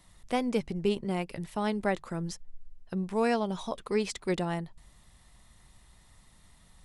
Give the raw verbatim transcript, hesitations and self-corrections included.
Then dip in beaten egg and fine breadcrumbs and broil on a hot greased gridiron.